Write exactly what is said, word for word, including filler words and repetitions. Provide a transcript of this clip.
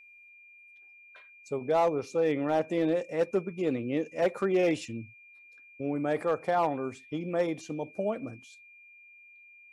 So God was saying right then at the beginning, at creation, when we make our calendars, He made some appointments.